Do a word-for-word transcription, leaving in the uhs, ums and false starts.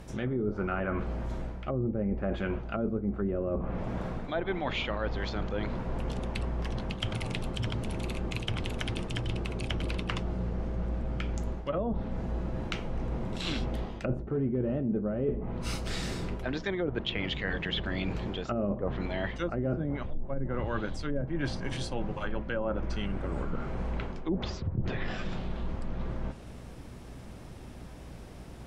Maybe it was an item. I wasn't paying attention. I was looking for yellow. Might have been more shards or something. Well, that's a pretty good end, right? I'm just gonna go to the change character screen and just oh. go from there. Just I got saying hold Y to go to orbit. So yeah, if you just if you just hold Y, you'll bail out of the team and go to orbit. Oops.